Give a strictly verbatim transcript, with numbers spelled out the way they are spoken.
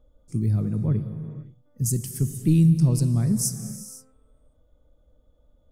do we have in a body? Is it fifteen thousand miles?